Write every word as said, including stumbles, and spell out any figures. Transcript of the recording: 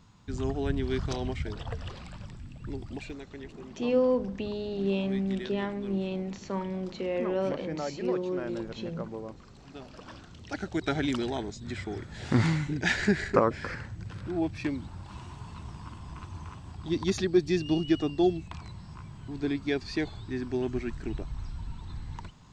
Из-за угла не выехала машина. Ну, машина, конечно, не ну, машина одиночная наверняка была. Да. Да, какой-то галимый Ланос дешевый. Так. Ну, в общем, если бы здесь был где-то дом вдалеке от всех, здесь было бы жить круто.